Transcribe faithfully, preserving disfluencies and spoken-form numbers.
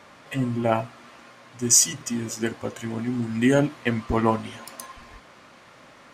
en la de sitios del Patrimonio Mundial en Polonia.